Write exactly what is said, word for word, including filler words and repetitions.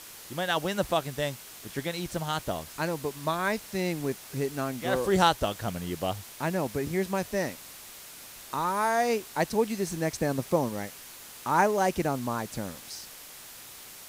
You might not win the fucking thing, but you're going to eat some hot dogs. I know, but my thing with hitting on girls... You got a free hot dog coming to you, bud. I know, but here's my thing. I I told you this the next day on the phone, right? I like it on my terms.